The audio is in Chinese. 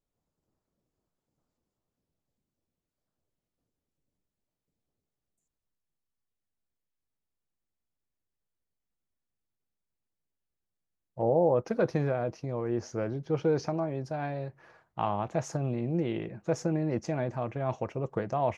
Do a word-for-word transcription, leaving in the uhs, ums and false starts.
哦，这个听起来挺有意思的，就就是相当于在啊、在森林里，在森林里建了一条这样火车的轨道，